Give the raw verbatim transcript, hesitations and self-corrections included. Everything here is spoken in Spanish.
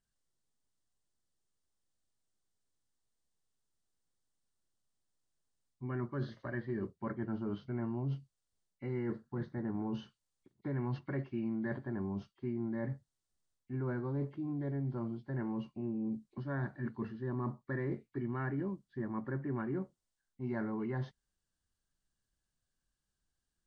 Bueno, pues es parecido, porque nosotros tenemos, eh, pues tenemos, tenemos pre-kinder, tenemos kinder. Luego de kinder, entonces tenemos un, o sea, el curso se llama pre-primario, se llama pre-primario, y ya luego ya